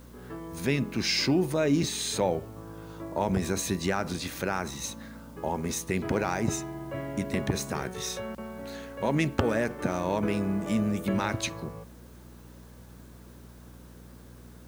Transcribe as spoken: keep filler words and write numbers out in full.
vento, chuva e sol, homens assediados de frases, homens temporais e tempestades, homem poeta, homem enigmático,